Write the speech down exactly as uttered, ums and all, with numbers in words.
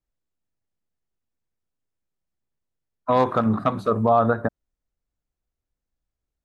اه كان خمسة أربعة ده.